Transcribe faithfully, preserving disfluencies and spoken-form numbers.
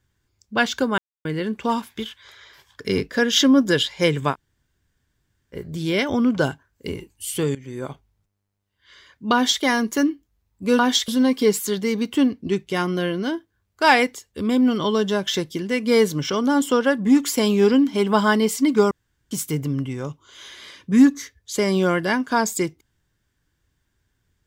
başka malzemelerin tuhaf bir e, karışımıdır helva e, diye onu da e, söylüyor. Başkentin gözüne kestirdiği bütün dükkanlarını gayet memnun olacak şekilde gezmiş. Ondan sonra Büyük Senyör'ün helvahanesini görmek istedim diyor. Büyük Senyör'den kastettiği